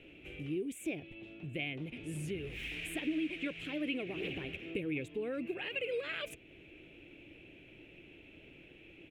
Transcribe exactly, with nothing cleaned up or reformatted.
You sip, then zoom. Suddenly, you're piloting a rocket bike. Barriers blur, gravity laughs.